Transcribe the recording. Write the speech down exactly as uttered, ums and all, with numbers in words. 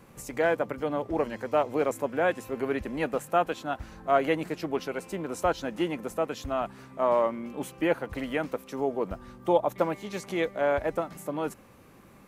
достигает определенного уровня, когда вы расслабляетесь, вы говорите: мне достаточно, я не хочу больше расти, мне достаточно денег, достаточно э, успеха, клиентов, чего угодно, то автоматически э, это становится